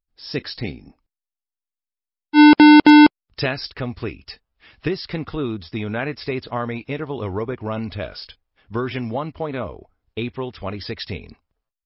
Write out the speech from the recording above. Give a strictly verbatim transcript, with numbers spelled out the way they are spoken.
sixteen. Test complete. This concludes the United States Army Interval Aerobic Run Test, version one point oh, April twenty sixteen.